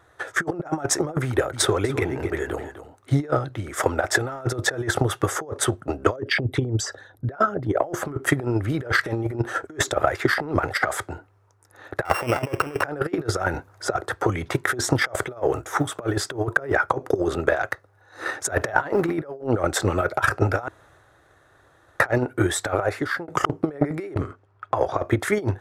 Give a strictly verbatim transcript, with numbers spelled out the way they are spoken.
führen damals immer wieder zur Legendenbildung. Hier die vom Nationalsozialismus bevorzugten deutschen Teams, da die aufmüpfigen, widerständigen österreichischen Mannschaften. Davon aber könne keine Rede sein, sagt Politikwissenschaftler und Fußballhistoriker Jakob Rosenberg. Seit der Eingliederung neunzehnhundertachtunddreißig keinen österreichischen Club mehr gegeben. Auch Rapid Wien